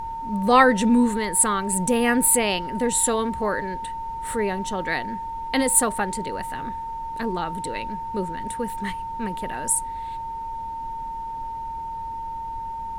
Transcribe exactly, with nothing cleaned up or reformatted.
large movement songs, dancing. They're so important for young children. And it's so fun to do with them. I love doing movement with my, my kiddos.